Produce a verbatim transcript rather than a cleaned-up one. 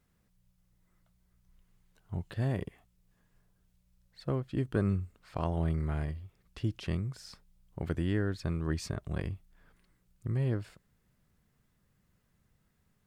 Okay, so if you've been following my teachings over the years and recently, you may have